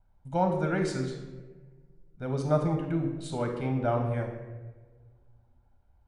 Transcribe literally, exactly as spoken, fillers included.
I've gone to the races. There was nothing to do, so I came down here.